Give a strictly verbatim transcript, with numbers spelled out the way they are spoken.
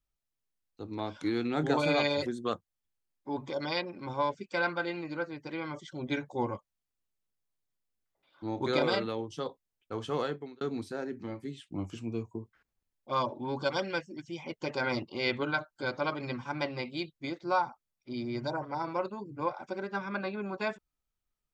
طب ما ك- نرجع سيد عبد و... الحفيظ بقى. وكمان ما هو في كلام بقى، لان دلوقتي تقريبا ما فيش مدير كوره. ما هو كده وكمان لو شو لو شو هيبقى مدرب مساعد يبقى ما فيش ما فيش مدرب كورة. اه وكمان ما في في حته كمان إيه، بيقول لك طلب ان محمد نجيب بيطلع يدرب معاهم برضو، اللي هو فاكر انت محمد نجيب المدافع.